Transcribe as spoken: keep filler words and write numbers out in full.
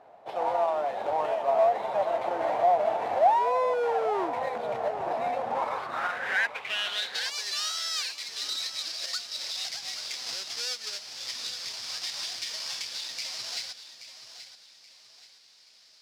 So we're all right. Don't worry about it.